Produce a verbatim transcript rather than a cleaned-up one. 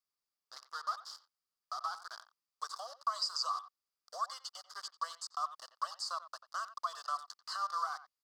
Thank you very much. Bye-bye for now. With home prices up, mortgage interest rates up, and rents up, but not quite enough to counteract